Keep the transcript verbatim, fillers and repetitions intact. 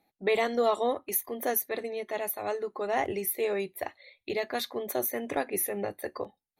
Beranduago, hizkuntza ezberdinetara zabalduko da lizeo hitza, irakaskuntza zentroak izendatzeko.